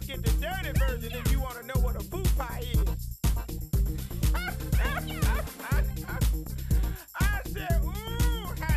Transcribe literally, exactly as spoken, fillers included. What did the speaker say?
Get the dirty version if you want to know what a boot pie is. I said, ooh.